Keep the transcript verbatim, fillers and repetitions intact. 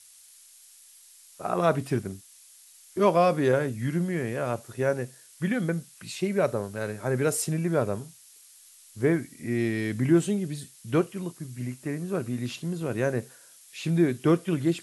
Vallahi bitirdim. Yok abi ya yürümüyor ya artık yani biliyorum ben bir şey bir adamım yani hani biraz sinirli bir adamım ve e, biliyorsun ki biz dört yıllık bir birlikteliğimiz var bir ilişkimiz var yani şimdi dört yıl geç